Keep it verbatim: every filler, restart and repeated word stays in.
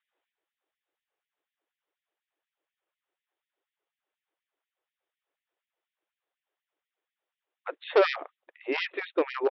अच्छा, ये चीज़ तो मैं वो